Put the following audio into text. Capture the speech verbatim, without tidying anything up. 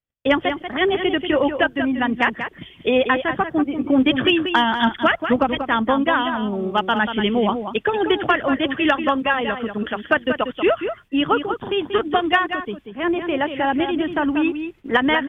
Et en fait, rien n'est fait depuis octobre deux mille vingt-quatre. Et à chaque fois qu'on dé qu'on détruit un, un squat, donc en fait c'est un banga, hein, on va pas mâcher les mots, hein. Et quand on détruit, on détruit leur banga et leur, donc leur squat de torture, ils reconstruisent d'autres bangas à côté. Rien n'est fait. Là, je suis à la mairie de Saint-Louis, la maire